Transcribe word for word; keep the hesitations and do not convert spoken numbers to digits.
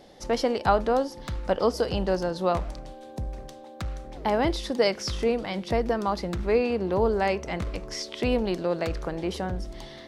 especially outdoors, but also indoors as well. I went to the extreme and tried them out in very low light and extremely low light conditions.